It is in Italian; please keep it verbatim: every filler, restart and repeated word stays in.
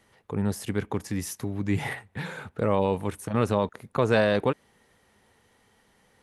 con i nostri percorsi di studi, però forse non lo so, che cose, qual